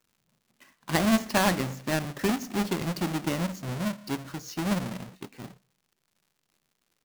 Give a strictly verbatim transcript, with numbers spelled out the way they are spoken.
Eines Tages werden künstliche Intelligenzen Depressionen entwickeln.